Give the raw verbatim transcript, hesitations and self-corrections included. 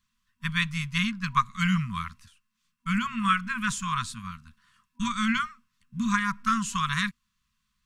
Ebedi değildir. Bak, ölüm vardır. Ölüm vardır ve sonrası vardır. O ölüm bu hayattan sonra her